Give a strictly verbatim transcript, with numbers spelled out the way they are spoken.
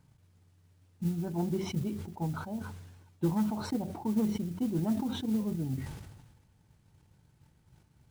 Nous avons décidé, au contraire, de renforcer la progressivité de l'impôt sur le revenu.